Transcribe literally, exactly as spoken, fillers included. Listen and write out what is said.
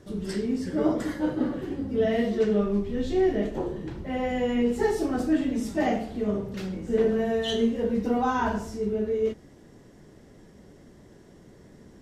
Suggerisco di leggerlo con piacere. Eh, il sesso è una specie di specchio per ritrovarsi, per